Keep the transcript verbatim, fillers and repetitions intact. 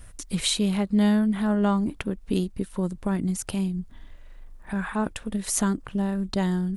If she had known how long it would be before the brightness came, her heart would have sunk low down